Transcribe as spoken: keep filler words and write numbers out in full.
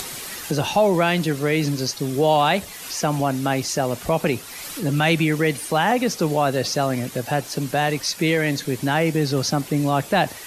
There's a whole range of reasons as to why someone may sell a property. There may be a red flag as to why they're selling it. They've had some bad experience with neighbours or something like that.